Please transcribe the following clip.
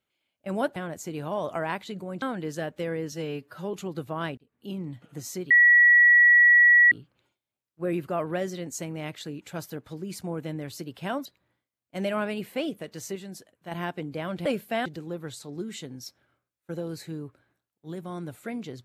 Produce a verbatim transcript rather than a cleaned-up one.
And what down at City Hall are actually going to find is that there is a cultural divide in the city, where you've got residents saying they actually trust their police more than their city council, and they don't have any faith that decisions that happen downtown, they found to deliver solutions for those who live on the fringes.